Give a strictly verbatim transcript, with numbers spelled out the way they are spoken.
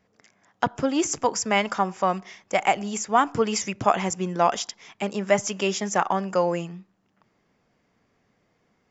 a police spokesman confirmed that at least one police report has been lodged and investigations are ongoing